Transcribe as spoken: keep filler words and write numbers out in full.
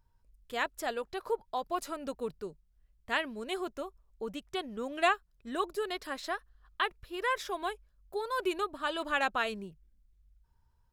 Cab চালকটা খুব অপছন্দ করত। তার মনে হত ওদিকটা নোংরা, লোকজনে ঠাসা আর ফেরার সময় কোনোদিনও ভালো ভাড়া পায়নি।